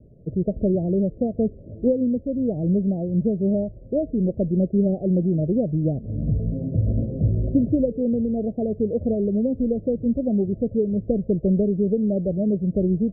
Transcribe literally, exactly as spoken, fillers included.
التي تحتوي عليها الشاطئ والمشاريع المجمع إنجازها وفي مقدمتها المدينة الرياضية. سلسلة من الرحلات الأخرى المماثلة ستنتظم بشكل مسترسل تندرج ضمن برنامج ترويجي